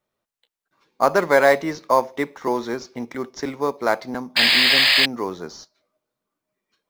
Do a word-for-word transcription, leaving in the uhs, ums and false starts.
Other varieties of dipped roses include silver, platinum, and even tin roses.